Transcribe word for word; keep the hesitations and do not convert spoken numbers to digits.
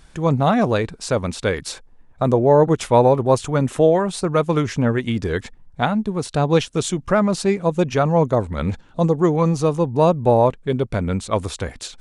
to annihilate seven states, and the war which followed was to enforce the Revolutionary Edict and to establish the supremacy of the general government on the ruins of the blood-bought independence of the states.